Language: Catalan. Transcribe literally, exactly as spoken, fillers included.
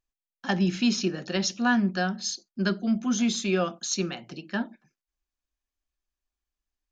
Edifici de tres plantes de composició simètrica.